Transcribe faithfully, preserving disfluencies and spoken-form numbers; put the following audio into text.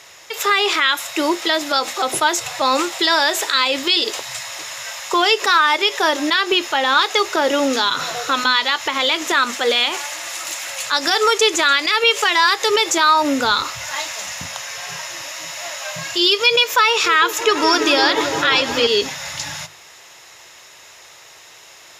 If I have to plus verb का first form plus I will. कोई कार्य करना भी पड़ा तो करूँगा। हमारा पहला एग्जाम्पल है, अगर मुझे जाना भी पड़ा तो मैं जाऊँगा। Even if I have to go there, I will.